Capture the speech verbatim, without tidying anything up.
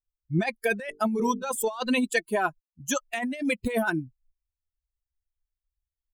ਮੈਂ ਕਦੇ ਅਮਰੂਦ ਦਾ ਸੁਆਦ ਨਹੀਂ ਚੱਖਿਆ ਜੋ ਇੰਨੇ ਮਿੱਠੇ ਹਨ।